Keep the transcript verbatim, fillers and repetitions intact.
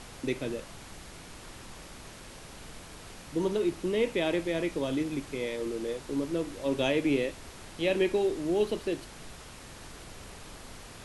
देखा जाए तो। मतलब इतने प्यारे प्यारे कवालीज लिखे हैं उन्होंने तो मतलब, और गाए भी है यार। मेरे को वो सबसे अच्छा